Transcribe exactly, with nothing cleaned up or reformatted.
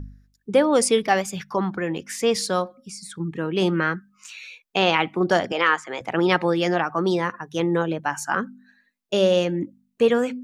Debo decir que a veces compro en exceso, y ese es un problema, eh, al punto de que nada, se me termina pudriendo la comida, a quien no le pasa. Eh, pero después